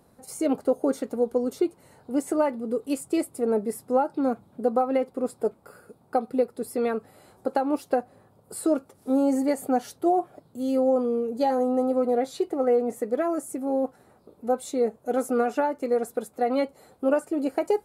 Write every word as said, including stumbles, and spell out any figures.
Всем, кто хочет его получить, высылать буду, естественно, бесплатно, добавлять просто к комплекту семян, потому что сорт неизвестно что, и он, я на него не рассчитывала, я не собиралась его вообще размножать или распространять. Но раз люди хотят,